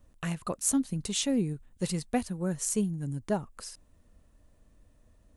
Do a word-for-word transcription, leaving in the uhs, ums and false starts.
I have got something to show you that is better worth seeing than the ducks.